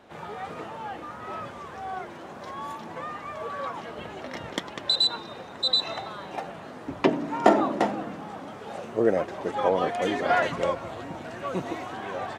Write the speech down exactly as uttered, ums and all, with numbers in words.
We're gonna have to quit calling our plays out like that.